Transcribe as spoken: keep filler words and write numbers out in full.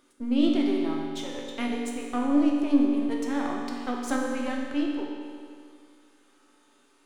needed in our church, and it's the only thing in the town to help some of the young people.